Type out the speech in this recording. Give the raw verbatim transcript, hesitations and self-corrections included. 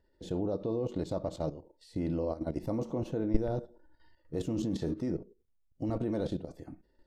Seguro a todos les ha pasado. Si lo analizamos con serenidad, es un sinsentido, una primera situación.